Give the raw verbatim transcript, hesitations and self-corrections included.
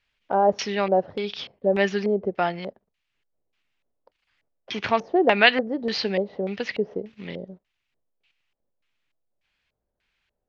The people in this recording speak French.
Ah, celui en Afrique, l'Amazonie est épargnée. Qui transmet la maladie du sommeil, je sais même pas ce que c'est, mais